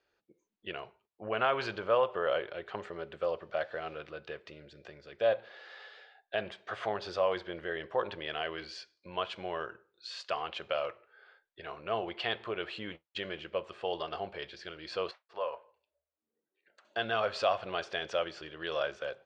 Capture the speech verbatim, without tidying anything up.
you know, when I was a developer, I, I come from a developer background. I'd led dev teams and things like that. And performance has always been very important to me. And I was much more staunch about, you know, no, we can't put a huge image above the fold on the homepage. It's going to be so slow. And now I've softened my stance, obviously, to realize that